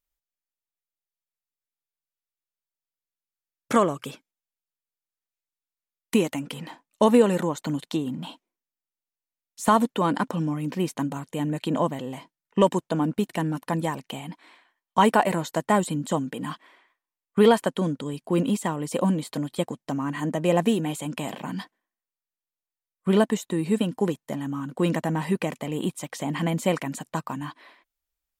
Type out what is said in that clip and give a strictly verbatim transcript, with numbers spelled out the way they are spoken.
Prologi. Tietenkin, ovi oli ruostunut kiinni. Saavuttuaan Applemoren riistanvartijan mökin ovelle, loputtoman pitkän matkan jälkeen, aikaerosta täysin zombina, Rillasta tuntui, kuin isä olisi onnistunut jekuttamaan häntä vielä viimeisen kerran. Rilla pystyi hyvin kuvittelemaan, kuinka tämä hykerteli itsekseen hänen selkänsä takana,